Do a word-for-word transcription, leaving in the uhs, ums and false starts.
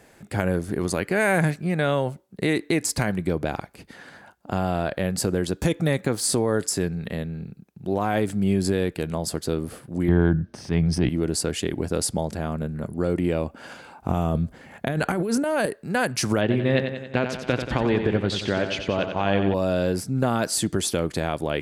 kind of, it was like, eh, you know, it, it's time to go back. Uh, and so there's a picnic of sorts and, and live music and all sorts of weird things that you would associate with a small town and a rodeo. Um, and I was not, not dreading it. That's, that's probably a bit of a stretch, but I was not super stoked to have like